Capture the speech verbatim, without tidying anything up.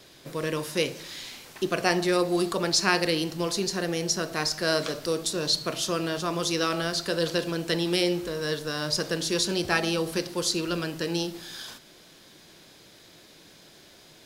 per Aerofer. I per tant jo vull començar agraint molt sincerament la tasca de totes les persones, homes i dones, que des del manteniment, des de l'atenció sanitària heu fet possible mantenir